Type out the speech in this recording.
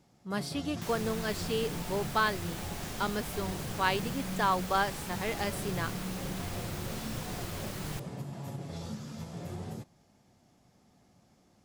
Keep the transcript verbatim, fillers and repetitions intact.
ꯃꯁꯤꯒꯤ ꯀꯣꯅꯨꯡ ꯑꯁꯤ ꯚꯣꯄꯥꯜꯅꯤ ꯑꯃꯁꯨꯡ ꯈ꯭ꯋꯥꯏꯗꯒꯤ ꯆꯥꯎꯕ ꯁꯍꯔ ꯑꯁꯤꯅ